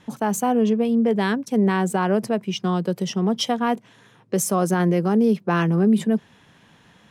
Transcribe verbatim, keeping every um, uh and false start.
مختصر راجع به این بدم که نظرات و پیشنهادات شما چقدر به سازندگان یک برنامه میتونه